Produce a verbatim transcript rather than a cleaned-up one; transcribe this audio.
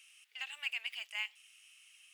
แล้วทำไมแกไม่เคยแจ้ง